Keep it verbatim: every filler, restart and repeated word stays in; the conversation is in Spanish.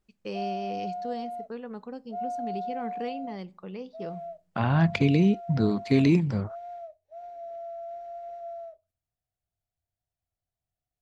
Eh, estuve en ese pueblo, me acuerdo que incluso me eligieron reina del colegio. Ah, qué lindo, qué lindo.